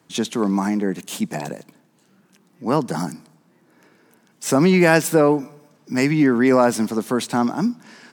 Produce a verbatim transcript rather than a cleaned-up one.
It's just a reminder to keep at it. Well done. Some of you guys, though, maybe you're realizing for the first time, I'm